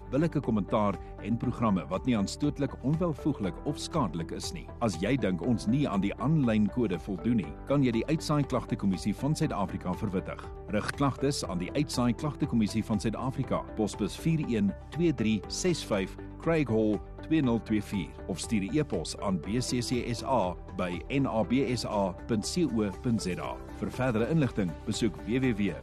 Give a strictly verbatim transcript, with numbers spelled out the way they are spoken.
billike kommentaar en programme wat nie aanstootlik, onwelvoeglik of skadelik is nie. As jy dink ons nie aan die aanlyn kode voldoen nie, kan jy die Uitsaai Klagtekommissie van Suid-Afrika verwittig. Rig klagtes aan die Uitsaai Klagtekommissie van Suid-Afrika, posbus vier een twee drie ses vyf, Craig Hall twee nul twee vier, of stuur die e-pos aan b c c s a by n a b s a punt co punt z a. Vir verdere inligting besoek w w w